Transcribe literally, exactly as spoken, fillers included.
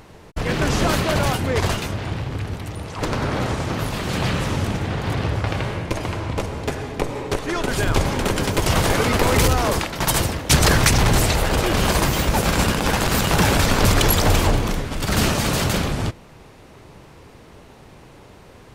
Get the shotgun off me! Shields are down! Enemy going loud!